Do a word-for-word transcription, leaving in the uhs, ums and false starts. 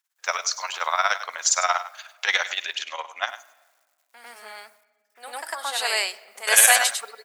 até ela descongelar e começar a pegar vida de novo, né? Uhum. Nunca congelei. Interessante. É.